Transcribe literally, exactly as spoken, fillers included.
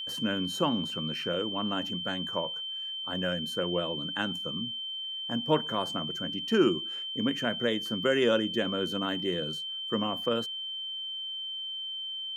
known songs from the show, One Night in Bangkok, I Know Him So Well, and Anthem, and podcast number twenty-two, in which I played some very early demos and ideas from our first